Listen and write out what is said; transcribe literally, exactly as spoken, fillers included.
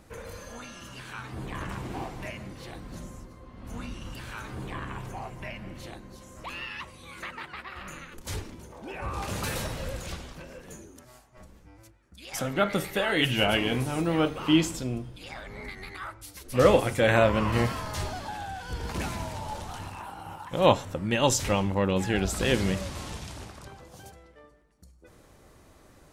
We hunger for vengeance. We hunger for vengeance. So I've got the fairy dragon. I wonder what beast and Murloc I have in here. Oh, the Maelstrom Portal is here to save me.